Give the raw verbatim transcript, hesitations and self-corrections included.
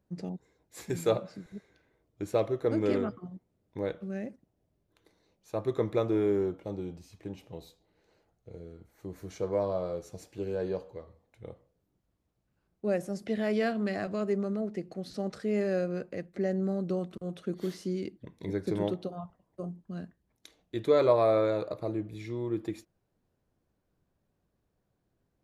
Longtemps. C'est Mmh, ça c'est beau. et c'est un peu comme, OK, heu marrant. ouais, Ouais. c'est un peu comme plein de plein de disciplines, je pense. Heu, faut faut savoir, heu, s'inspirer ailleurs, quoi, tu vois? Ouais, s'inspirer ailleurs, mais avoir des moments où tu es concentré, heu et pleinement dans ton truc aussi, c'est tout Exactement. autant important, ouais. Et toi alors, heu, à part le bijou, le textile